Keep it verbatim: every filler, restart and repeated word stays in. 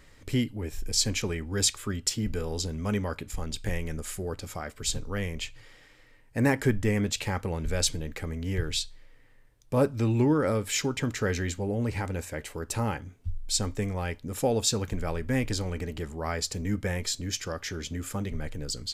compete with essentially risk-free T-bills and money market funds paying in the four to five percent range, and that could damage capital investment in coming years. But the lure of short-term treasuries will only have an effect for a time. Something like the fall of Silicon Valley Bank is only going to give rise to new banks, new structures, new funding mechanisms.